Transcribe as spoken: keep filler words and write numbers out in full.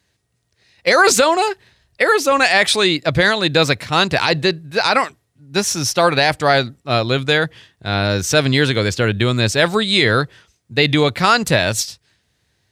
Arizona, Arizona actually apparently does a contest. I did. I don't. This has started after I uh, lived there. Uh, seven years ago, they started doing this every year. They do a contest